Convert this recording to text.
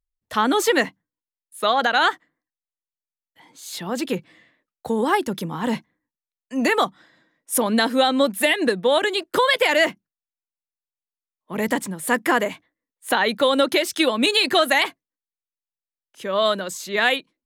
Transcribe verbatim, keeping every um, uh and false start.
楽しむ。そうだろ。正直怖い時もある。でもそんな不安も全部ボールに込めてやる。俺たちのサッカーで最高の景色を見に行こうぜ。今日の試合